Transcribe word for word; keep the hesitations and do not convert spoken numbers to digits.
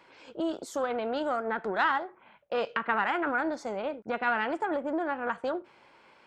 y su enemigo natural eh, acabará enamorándose de él y acabarán estableciendo una relación